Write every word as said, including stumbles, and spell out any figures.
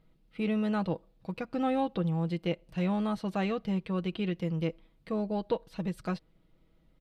フィルムなど顧客の用途に応じて多様な素材を提供できる点で競合と差別化し